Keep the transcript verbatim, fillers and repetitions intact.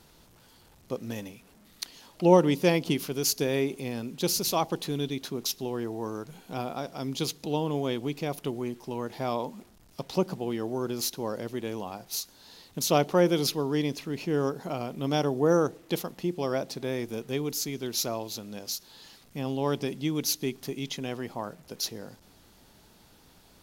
but many. Lord, we thank you for this day and just this opportunity to explore your word. Uh, I, I'm just blown away week after week, Lord, how applicable your word is to our everyday lives. And so I pray that as we're reading through here, uh, no matter where different people are at today, that they would see themselves in this. And Lord, that you would speak to each and every heart that's here.